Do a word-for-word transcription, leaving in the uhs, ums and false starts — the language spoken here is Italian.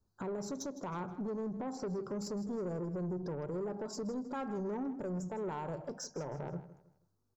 Alla società viene imposto di consentire ai rivenditori la possibilità di non preinstallare Explorer.